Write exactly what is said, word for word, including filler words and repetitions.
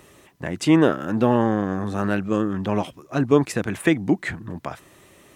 dix-neuf dans un album, dans leur album qui s'appelle Fake Book, non pas